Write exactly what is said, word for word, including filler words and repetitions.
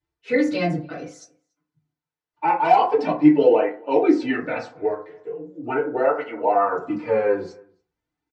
Here's Dan's advice. I, I often tell people, like, always do your best work wherever you are, because